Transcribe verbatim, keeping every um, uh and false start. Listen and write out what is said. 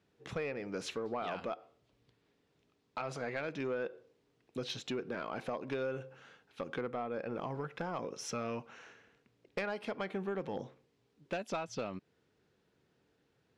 planning this for a while, yeah. but I was like, I gotta do it. Let's just do it now. I felt good. I felt good about it, and it all worked out. So, and I kept my convertible. That's awesome.